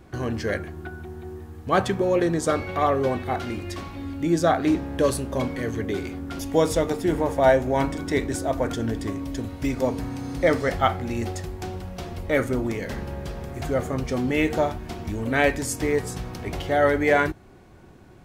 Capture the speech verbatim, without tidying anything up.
one hundred. Matthew Bowling is an all-round athlete. These athletes doesn't come every day. Sports Soccer three forty-five want to take this opportunity to big up every athlete everywhere. If you are from Jamaica, the United States, the Caribbean,